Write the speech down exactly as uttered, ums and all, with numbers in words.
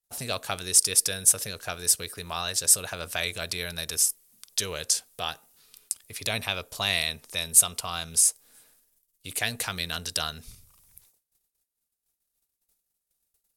I think I'll cover this distance. I think I'll cover this weekly mileage. I sort of have a vague idea and they just do it. But if you don't have a plan, then sometimes you can come in underdone.